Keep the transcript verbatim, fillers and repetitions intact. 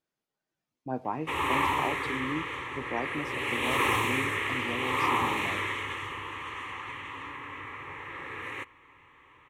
My wife pointed out to me the brightness of the red, green, and yellow signal light.